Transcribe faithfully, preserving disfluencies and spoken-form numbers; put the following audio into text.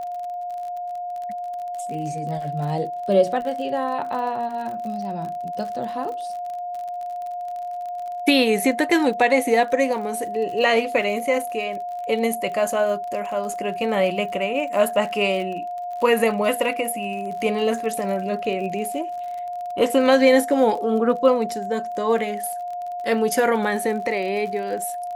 Sí, sí, es normal. Pero es parecida a, ¿cómo se llama? Doctor House. Sí, siento que es muy parecida, pero digamos, l- la diferencia es que en, en este caso a Doctor House creo que nadie le cree hasta que él pues demuestra que sí tienen las personas lo que él dice. Esto más bien es como un grupo de muchos doctores, hay mucho romance entre ellos.